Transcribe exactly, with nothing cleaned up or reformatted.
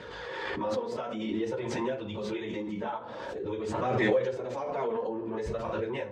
ma sono stati, gli è stato insegnato di costruire identità dove questa parte o è già stata fatta o, no, o non è stata fatta per niente.